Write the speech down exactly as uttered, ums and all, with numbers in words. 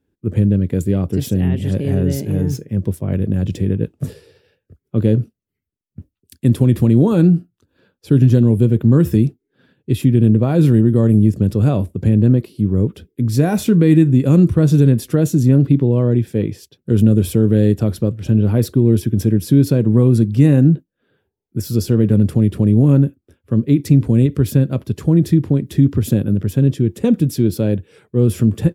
the pandemic, as the author's saying, has, it, yeah. has amplified it and agitated it. Okay. In twenty twenty-one, Surgeon General Vivek Murthy issued an advisory regarding youth mental health. The pandemic, he wrote, exacerbated the unprecedented stresses young people already faced. There's another survey, talks about the percentage of high schoolers who considered suicide rose again. This was a survey done in twenty twenty-one, from eighteen point eight percent up to twenty-two point two percent. And the percentage who attempted suicide rose from